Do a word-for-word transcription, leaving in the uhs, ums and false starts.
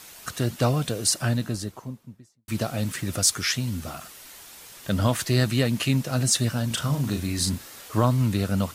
dauerte es einige Sekunden, bis ihm wieder einfiel, was geschehen war. Dann hoffte er wie ein Kind, alles wäre ein Traum gewesen. Ron wäre noch